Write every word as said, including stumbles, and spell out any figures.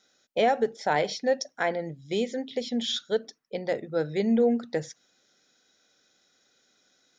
Er bezeichnet einen wesentlichen Schritt in der Überwindung des